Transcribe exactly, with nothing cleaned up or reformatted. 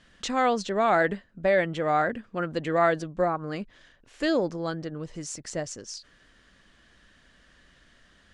Charles Gerard, Baron Gerard, one of the Gerards of Bromley, filled London with his successes.